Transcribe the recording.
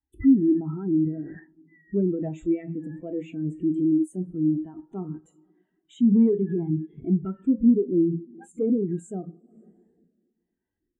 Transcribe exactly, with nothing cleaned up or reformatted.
Permanent behind her. Rainbow Dash reacted to Fluttershy's continued suffering without thought. She reared again and bucked repeatedly, steadying herself